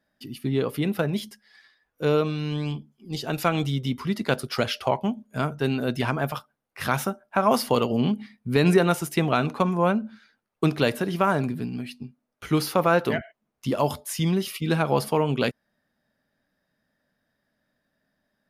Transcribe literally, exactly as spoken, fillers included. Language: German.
Ich will hier auf jeden Fall nicht, ähm, nicht anfangen, die, die Politiker zu trash-talken, ja, denn äh, die haben einfach krasse Herausforderungen, wenn sie an das System rankommen wollen und gleichzeitig Wahlen gewinnen möchten. Plus Verwaltung, ja. die auch ziemlich viele Herausforderungen gleich